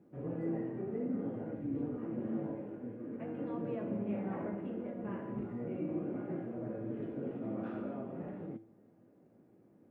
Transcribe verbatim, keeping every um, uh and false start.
I think I'll be able to do it. I'll repeat it back to